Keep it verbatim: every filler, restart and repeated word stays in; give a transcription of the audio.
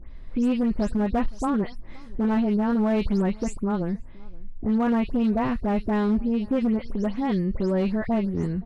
He even took my best bonnet when I had gone away to my sick mother, and when I came back I found he had given it to the hen to lay her eggs in.